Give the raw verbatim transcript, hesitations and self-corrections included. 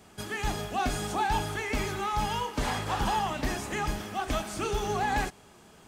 was twelve feet long. Upon his hip was a two-edged